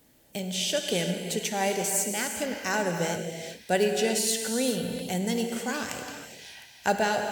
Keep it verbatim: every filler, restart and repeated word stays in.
and shook him to try to snap him out of it, but he just screamed, and then he cried. About